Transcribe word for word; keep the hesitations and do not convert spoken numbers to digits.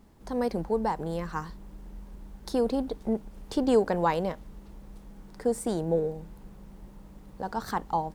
ทำไมถึงพูดแบบนี้อะคะคิวที่ที่ดิวกันไว้เนี่ยคือสี่โมงแล้วก็คัทออฟ